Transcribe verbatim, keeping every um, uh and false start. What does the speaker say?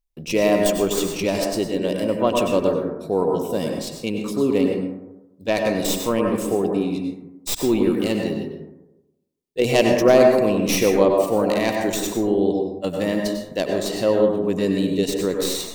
Jabs were suggested and a, and a bunch of other horrible things, including back in the spring before the school year ended, they had a drag queen show up for an after-school event that was held within the district's